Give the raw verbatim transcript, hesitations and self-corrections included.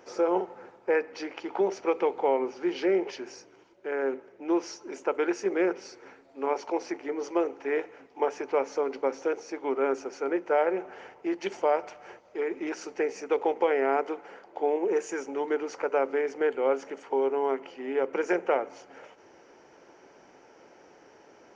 é de que, com os protocolos vigentes é, nos estabelecimentos, nós conseguimos manter uma situação de bastante segurança sanitária e, de fato, isso tem sido acompanhado com esses números cada vez melhores que foram aqui apresentados.